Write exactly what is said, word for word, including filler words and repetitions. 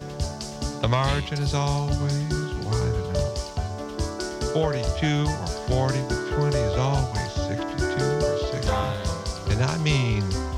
The margin is always wide enough. forty-two or forty with twenty is always sixty-two or sixty. And I mean